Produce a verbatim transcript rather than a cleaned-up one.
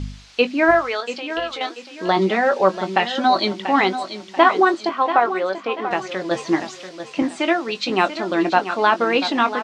If you're a real estate agent, lender, or professional in Torrance that wants to help our real estate investor listeners, consider reaching out to learn about collaboration opportunities.